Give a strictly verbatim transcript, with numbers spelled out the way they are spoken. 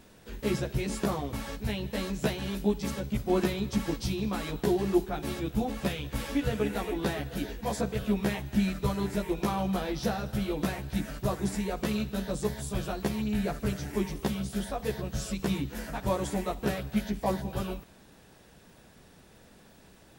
Eis a questão, nem tem zen, budista que porém tipo Tima, eu tô no caminho do bem. Me lembrei da moleque, mal sabia que o McDonald's é do mal, mas já vi o leque. Logo se abri, tantas opções ali, a frente foi difícil saber pra onde seguir. Agora o som da track, te falo fumando um